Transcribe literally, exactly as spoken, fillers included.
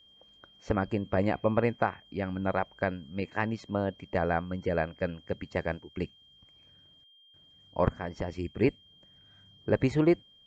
Semakin banyak pemerintah yang menerapkan mekanisme di dalam menjalankan kebijakan publik. Organisasi hibrid lebih sulit